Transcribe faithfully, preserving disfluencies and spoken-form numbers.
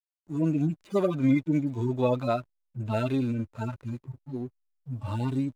ಒಂದು ಮುಖ್ಯವಾದ ಮೀಟಿಂಗಿಗೆ ಹೋಗುವಾಗ ದಾರಿಯಲ್ಲಿ ನನ್ನ ಕಾರ್ ಕೈ ಕೊಟ್ಟು ಭಾರಿ